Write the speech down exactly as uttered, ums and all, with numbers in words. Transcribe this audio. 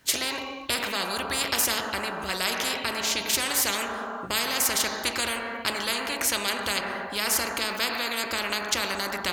शिलेन एक वावुरपी आसा आनी भलायकी आनी शिक्षण सावन बायलां सशक्तीकरण आनी लैंगीक समानताय ह्या सारक्या वेगवेगळ्या कारणांक चालना दिता.